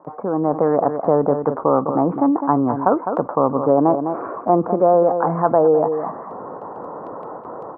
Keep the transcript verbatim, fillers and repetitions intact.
To another episode of Deplorable Nation. I'm your host, Deplorable Janet, and today I have a